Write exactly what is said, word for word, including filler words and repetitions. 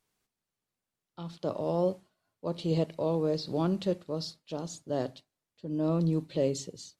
After all, what he had always wanted was just that, to know new places.